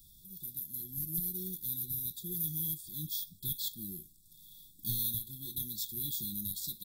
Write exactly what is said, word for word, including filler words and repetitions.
I got my one meter and I got a two and a half inch deck screw. And I'll give you a demonstration, and I'll sit